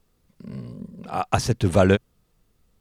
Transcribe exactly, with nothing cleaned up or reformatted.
a, a cette valeur.